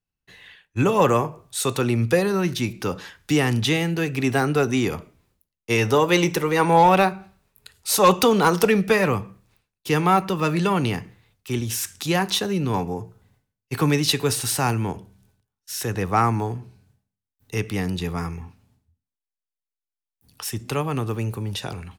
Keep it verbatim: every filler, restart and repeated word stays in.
Loro, sotto l'impero d'Egitto, piangendo e gridando a Dio. E dove li troviamo ora? Sotto un altro impero, chiamato Babilonia, che li schiaccia di nuovo. E come dice questo salmo, sedevamo e piangevamo. Si trovano dove incominciarono.